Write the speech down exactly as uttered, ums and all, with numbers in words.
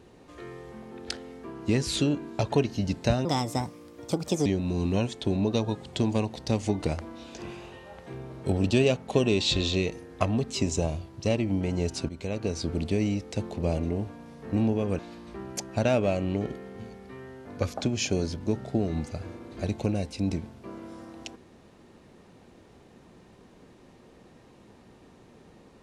Yesu akora iki gitangaza cyo gukiza uyu muntu wari ufite ubumuga bwo kutumva no kutavuga. Uburyo yakoresheje amukiza byari ibimenyetso bigaragaza uburyo yita ku bantu n'umubabaro. Hari abantu bafite ubushobozi bwo kumva ariko nta kindi